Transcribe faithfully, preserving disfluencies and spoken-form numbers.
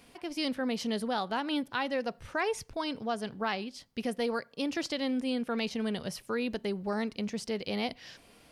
That gives you information as well. That means either the price point wasn't right because they were interested in the information when it was free, but they weren't interested in it,